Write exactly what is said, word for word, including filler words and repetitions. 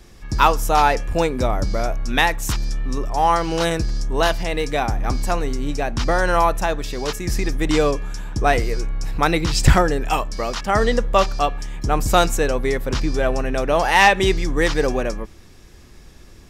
outside point guard, bro. Max arm length, left-handed guy. I'm telling you, he got burning all type of shit. Once you see the video, like, my nigga just turning up, bro. Turning the fuck up. And I'm Sunset over here for the people that want to know. Don't add me if you rivet or whatever.